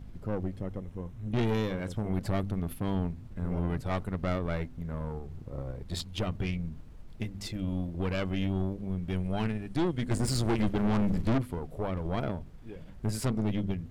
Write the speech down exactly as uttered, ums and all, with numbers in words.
call we talked on the phone. Yeah, yeah, yeah. That's when we talked on the phone, and yeah. we were talking about like you know uh, just jumping into whatever you've been wanting to do, because this is what you've been wanting to do for quite a while. Yeah. This is something that you've been